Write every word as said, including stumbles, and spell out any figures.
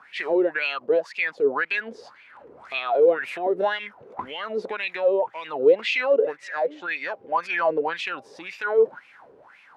She ordered uh, breast cancer ribbons. Uh, I ordered four of them. One's going to go on the windshield. It's actually, yep, one's going to go on the windshield. It's see-through.